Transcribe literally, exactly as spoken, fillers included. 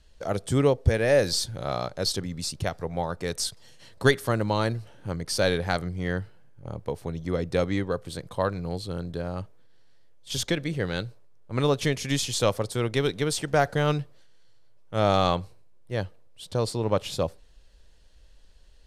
Arturo Perez, uh, S W B C Capital Markets, great friend of mine. I'm excited to have him here. Uh, both went to U I W, represent Cardinals, and uh, it's just good to be here, man. I'm going to let you introduce yourself, Arturo. Give it, give us your background. Um, yeah, just tell us a little about yourself.